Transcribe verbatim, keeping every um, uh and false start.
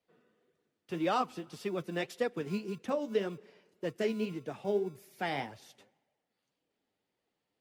to the opposite to see what the next step was. He, he told them that they needed to hold fast